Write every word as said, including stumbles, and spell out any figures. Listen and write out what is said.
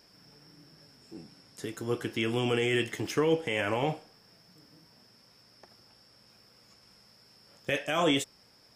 Take a look at the illuminated control panel. That L, you